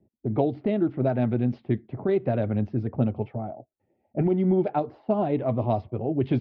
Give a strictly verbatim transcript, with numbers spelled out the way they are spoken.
The gold standard for that evidence, to, to create that evidence, is a clinical trial. And when you move outside of the hospital, which is